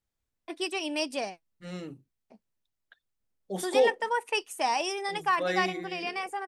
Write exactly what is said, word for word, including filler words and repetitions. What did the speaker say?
की जो इमेज है, हम्म। तुझे उसको लगता है वो फिक्स है, ये इन्होंने कार्तिक आर्यन को ले वही लिया ना, ऐसा